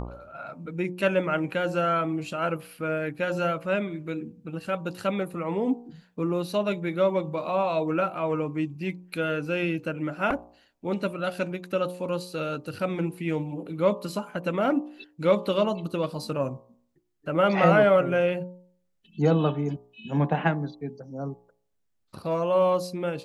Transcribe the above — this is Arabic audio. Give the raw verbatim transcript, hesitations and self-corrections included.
بيتكلم عن كذا مش عارف كذا، فاهم؟ بنخ- بتخمن في العموم، واللي قصادك بيجاوبك بآه أو لأ، أو لو بيديك زي تلميحات، وأنت في الآخر ليك ثلاث فرص تخمن فيهم. جاوبت صح تمام، جاوبت غلط بتبقى خسران. تمام حلو معايا ولا حلو. إيه؟ يلا بينا، أنا متحمس جدا، يلا. خلاص ماشي.